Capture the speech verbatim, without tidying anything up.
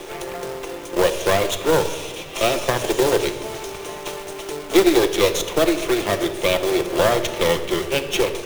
What drives growth and profitability? VideoJet's twenty-three hundred family of large character inkjet